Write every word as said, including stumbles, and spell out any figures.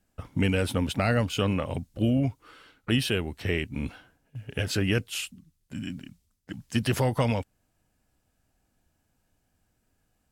Men altså, når man snakker om sådan at bruge rigsadvokaten, altså, jeg, det, det forekommer